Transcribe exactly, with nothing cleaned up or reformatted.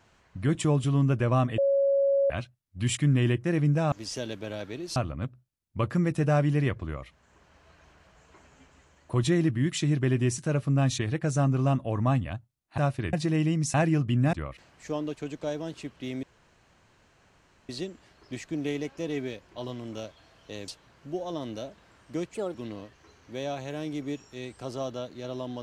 Göç yolculuğunda devam edenler, düşkün leylekler evinde bizlerle beraberiz. Ağırlanıp, bakım ve tedavileri yapılıyor. Kocaeli Büyükşehir Belediyesi tarafından şehre kazandırılan Ormanya, her leyleğimiz her yıl binler diyor. Şu anda çocuk hayvan çiftliğimizin düşkün leylekler evi alanında, e, bu alanda göç yorgunu veya herhangi bir e, kazada yaralanma